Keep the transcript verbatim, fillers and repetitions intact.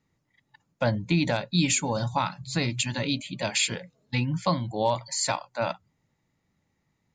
本地的艺术文化最值得一提的是林凤国小的